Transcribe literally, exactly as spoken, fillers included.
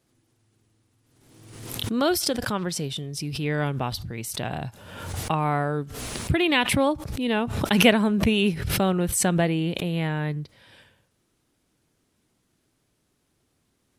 Most of the conversations you hear on Boss Barista are pretty natural. You know, I get on the phone with somebody and